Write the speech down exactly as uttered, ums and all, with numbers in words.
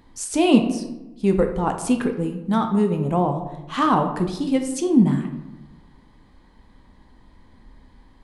Saints! Hubert thought secretly, not moving at all. How could he have seen that?